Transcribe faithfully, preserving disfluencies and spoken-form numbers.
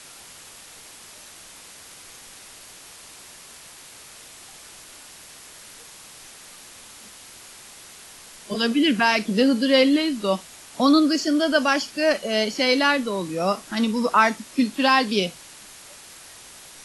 Olabilir, belki de Hıdrellez o. Onun dışında da başka e, şeyler de oluyor. Hani bu artık kültürel bir